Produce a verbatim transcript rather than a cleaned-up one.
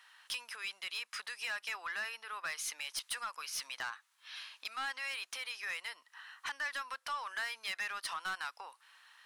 긴 교인들이 부득이하게 온라인으로 말씀에 집중하고 있습니다. 임마누엘 이태리 교회는 한 달 전부터 온라인 예배로 전환하고